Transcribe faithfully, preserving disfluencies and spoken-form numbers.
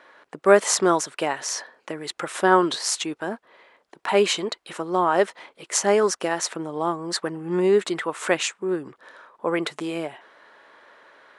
The breath smells of gas. There is profound stupor. The patient, if alive, exhales gas from the lungs when removed into a fresh room or into the air.